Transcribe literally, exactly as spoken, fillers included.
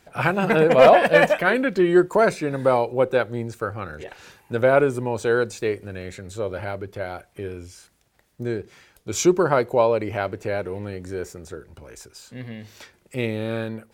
I know, well, it's kind of to your question about what that means for hunters. Yeah. Nevada is the most arid state in the nation, so the habitat is, the the super high quality habitat only exists in certain places. Mm-hmm. And